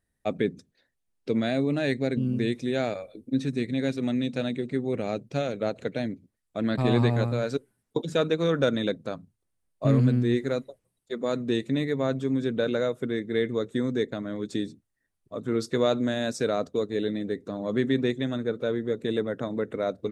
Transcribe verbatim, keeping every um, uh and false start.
अपित। तो मैं वो ना एक बार हम्म। देख लिया। मुझे देखने का ऐसा मन नहीं था ना, क्योंकि वो रात था, रात का टाइम, और मैं हाँ अकेले देख रहा था। हाँ। ऐसे लोगों के साथ देखो तो डर नहीं लगता, और हम्म वो मैं हम्म। देख रहा था। के बाद देखने के बाद जो मुझे डर लगा, फिर रिग्रेट हुआ क्यों देखा मैं वो चीज़। और फिर उसके बाद मैं ऐसे रात को अकेले नहीं देखता हूँ। अभी भी देखने मन करता है, अभी भी अकेले बैठा हूँ, बट रात को